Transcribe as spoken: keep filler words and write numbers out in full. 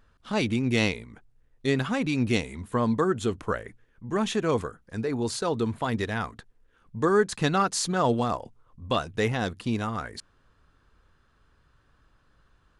Hiding game. In hiding game from birds of prey, brush it over and they will seldom find it out. Birds cannot smell well, but they have keen eyes.